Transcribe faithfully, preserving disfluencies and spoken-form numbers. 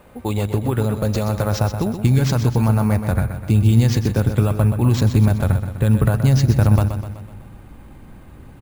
Punya tubuh dengan panjang antara satu hingga satu koma enam meter, tingginya sekitar delapan puluh sentimeter, dan beratnya sekitar empat